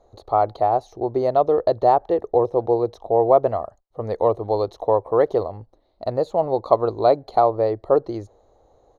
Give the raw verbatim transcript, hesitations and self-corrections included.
This podcast will be another adapted OrthoBullets Core webinar from the OrthoBullets Core curriculum, and this one will cover leg calvae perthes.